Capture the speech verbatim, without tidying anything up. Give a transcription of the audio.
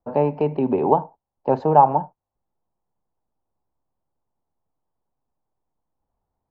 cái cái tiêu biểu á, cho số đông á.